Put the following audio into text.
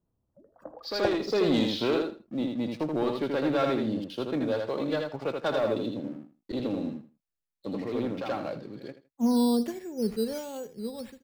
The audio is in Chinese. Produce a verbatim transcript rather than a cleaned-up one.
所以，所以饮食，你你出国就在意大利，饮食对你来说应该不是太大的一种一种怎么说一种障碍，对不对？哦，但是我觉得如果是